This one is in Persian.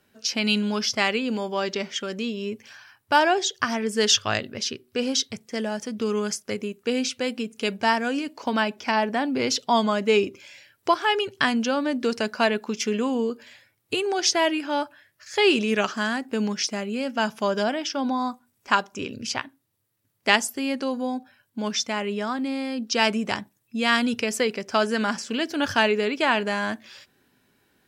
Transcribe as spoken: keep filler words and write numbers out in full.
چنین مشتری مواجه شدید براش ارزش قائل بشید، بهش اطلاعات درست بدید، بهش بگید که برای کمک کردن بهش آماده اید. با همین انجام دوتا کار کوچولو این مشتری ها خیلی راحت به مشتری وفادار شما تبدیل میشن. دسته دوم مشتریان جدیدن، یعنی کسایی که تازه محصولتون رو خریداری کردن